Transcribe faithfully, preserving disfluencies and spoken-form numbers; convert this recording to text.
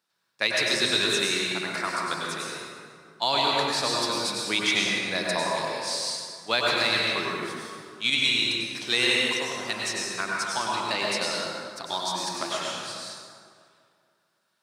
Data visibility and accountability. Are your consultants reaching their targets? Where can they improve? You need clear, comprehensive and timely data to answer these questions.